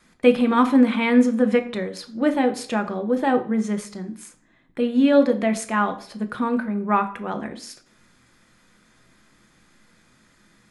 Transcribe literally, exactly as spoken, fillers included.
They came off in the hands of the victors, without struggle, without resistance. They yielded their scalps to the conquering rock dwellers.